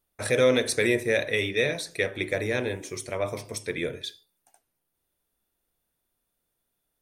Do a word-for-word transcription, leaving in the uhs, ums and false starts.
Trajeron experiencia e ideas que aplicarían en sus trabajos posteriores.